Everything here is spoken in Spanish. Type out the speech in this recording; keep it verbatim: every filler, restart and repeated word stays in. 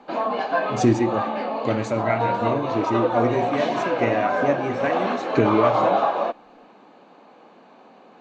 Sí, sí, con, con esas ganas, ¿no? Sí, sí. Hoy decía eso, que hacía diez años que el Barça